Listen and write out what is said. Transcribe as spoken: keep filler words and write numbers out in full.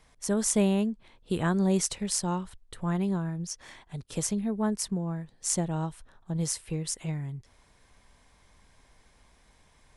So saying, he unlaced her soft, twining arms, and kissing her once more, set off on his fierce errand.